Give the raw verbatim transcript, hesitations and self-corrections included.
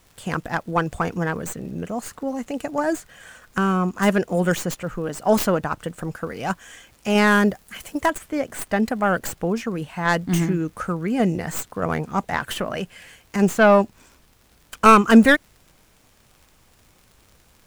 camp at one point when I was in middle school, I think it was. Um, I have an older sister who is also adopted from Korea. And I think that's the extent of our exposure we had mm-hmm. to Koreanness growing up, actually. And so um, I'm very